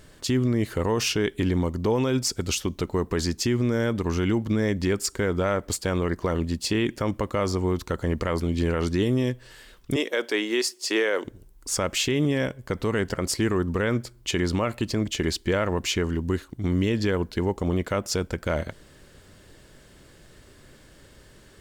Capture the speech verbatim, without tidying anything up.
Позитивный, хороший, или Макдональдс, это что-то такое позитивное, дружелюбное, детское, да, постоянно в рекламе детей там показывают, как они празднуют день рождения. И это и есть те сообщения, которые транслирует бренд через маркетинг, через пиар, вообще в любых медиа, вот его коммуникация такая.